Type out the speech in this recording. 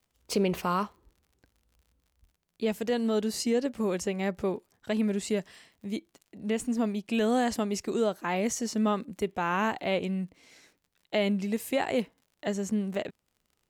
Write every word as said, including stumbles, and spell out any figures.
til min far. Ja, for den måde, du siger det på, tænker jeg på, Rahima, du siger, vi, næsten som om I glæder jer, som om I skal ud og rejse, som om det bare er en, er en lille ferie. Altså sådan, hvad,